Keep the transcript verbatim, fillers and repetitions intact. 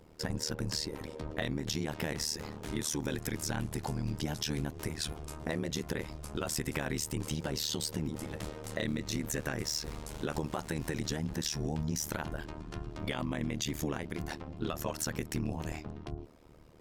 senza pensieri. M G H S, il S U V elettrizzante come un viaggio inatteso. M G tre, la city car istintiva e sostenibile. M G Z S, la compatta intelligente su ogni strada. Gamma M G Full Hybrid, la forza che ti muove.